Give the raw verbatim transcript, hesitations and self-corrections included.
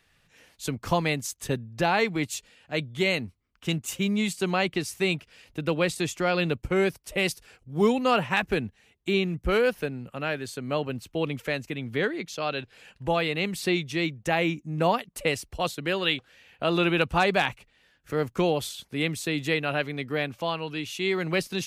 some comments today, which, again, continues to make us think that the West Australian, the Perth test, will not happen in Perth. And I know there's some Melbourne sporting fans getting very excited by an M C G day-night test possibility. A little bit of payback for, of course, the M C G not having the grand final this year, and Western Australia